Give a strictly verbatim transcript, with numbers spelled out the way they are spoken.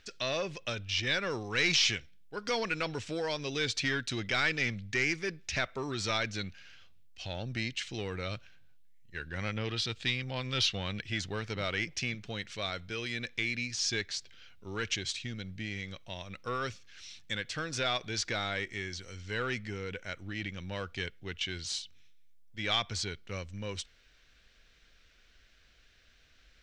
of a generation. We're going to number four on the list here to a guy named David Tepper, resides in Palm Beach, Florida. You're going to notice a theme on this one. He's worth about eighteen point five billion dollars, eighty-sixth richest human being on earth. And it turns out this guy is very good at reading a market, which is the opposite of most